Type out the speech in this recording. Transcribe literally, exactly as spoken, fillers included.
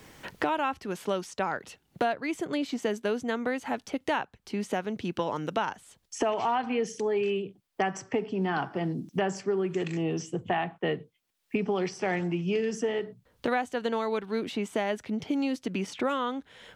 got off to a slow start. But recently, she says those numbers have ticked up to seven people on the bus. So obviously, that's picking up, and that's really good news, the fact that people are starting to use it. The rest of the Norwood route, she says, continues to be strong,